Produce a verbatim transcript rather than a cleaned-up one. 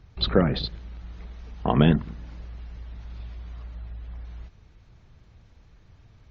Christ. Amen.